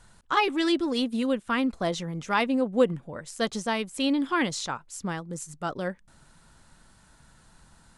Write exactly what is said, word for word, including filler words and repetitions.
I really believe you would find pleasure in driving a wooden horse, such as I have seen in harness shops, smiled Missus Butler.